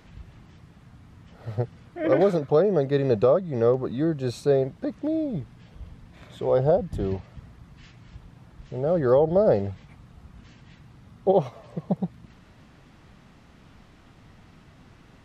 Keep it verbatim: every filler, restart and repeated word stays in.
I wasn't planning on getting a dog, you know, but you were just saying, pick me. So I had to. And now you're all mine. Oh.